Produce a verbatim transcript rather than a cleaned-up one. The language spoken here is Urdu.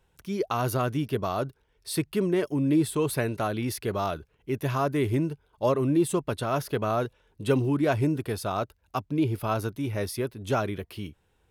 کی آزادی کے بعد، سکم نے انیس سو سینتالیس کے بعد اتحادِ ہند اور انیس سو پنچاس کے بعد جمہوریہ ہند کے ساتھ اپنی حفاظتی حیثیت جاری رکھی۔